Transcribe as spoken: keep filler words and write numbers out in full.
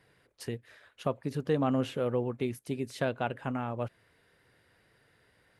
সবকিছুতেই মানুষ রোবোটিক্স, চিকিৎসা, কারখানা বা